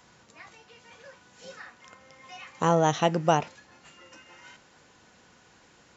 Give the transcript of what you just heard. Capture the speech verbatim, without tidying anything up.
аллах акбар